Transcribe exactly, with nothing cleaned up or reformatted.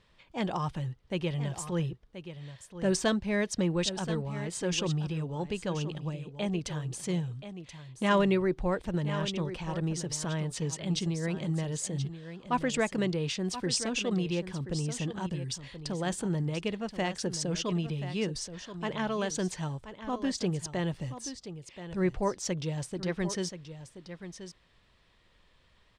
And often they get enough sleep. They get enough sleep. Though some parents may wish otherwise, social media won't be going away anytime soon. Now, a new report from the National Academies of Sciences, Engineering, and Medicine offers recommendations for social media companies and others to lessen the negative effects of social media use on adolescents' health while boosting its benefits. The report suggests that differences